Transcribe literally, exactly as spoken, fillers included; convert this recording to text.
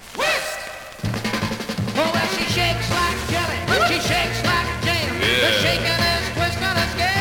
Twist! Oh, well, she shakes like jelly. She shakes like jam. Yeah. The shaking is twisting.